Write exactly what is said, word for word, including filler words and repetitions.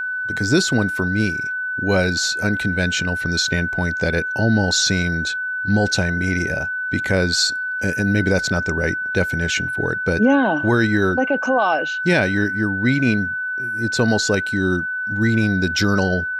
because this one for me was unconventional from the standpoint that it almost seemed multimedia, because, and maybe that's not the right definition for it, but yeah, where you're like a collage. Yeah. You're, you're reading, it's almost like you're reading the journal